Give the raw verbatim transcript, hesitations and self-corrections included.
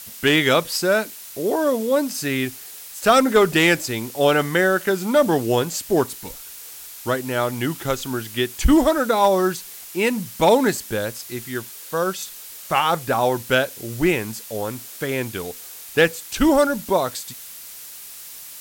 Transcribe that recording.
big upset, or a one seed, it's time to go dancing on America's number one sportsbook. Right now, new customers get two hundred dollars in bonus bets if your first five dollar bet wins on FanDuel. That's two hundred bucks to